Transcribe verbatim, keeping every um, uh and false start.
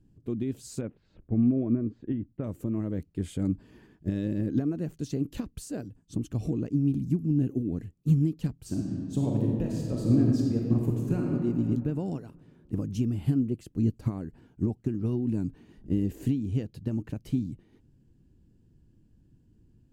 och Diffsets på månens yta för några veckor sedan eh, lämnade efter sig en kapsel som ska hålla i miljoner år. Inne i kapseln så har vi det bästa som mänskligheten har fått fram och det vi vill bevara. Det var Jimi Hendrix på gitarr, rock'n'rollen, eh, frihet, demokrati.